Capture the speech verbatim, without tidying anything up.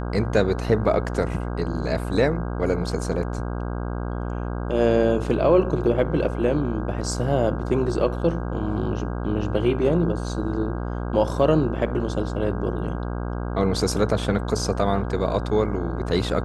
انت بتحب اكتر الافلام ولا المسلسلات؟ آه، في الأول كنت بحب الأفلام، بحسها بتنجز أكتر، مش مش بغيب يعني. بس ال- مؤخرا بحب المسلسلات برضه يعني. او المسلسلات عشان القصة طبعا بتبقى اطول وبتعيش